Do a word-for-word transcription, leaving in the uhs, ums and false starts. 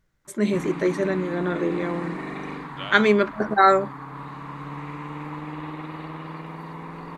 Necesita y se la niegan horrible a uno. A mí Claro. me ha pasado.